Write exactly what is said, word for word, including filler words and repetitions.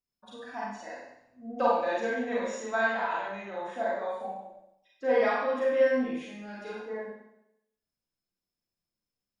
就看起来你懂的，就是那种西班牙的那种帅哥风。对，然后这边的女生呢，就是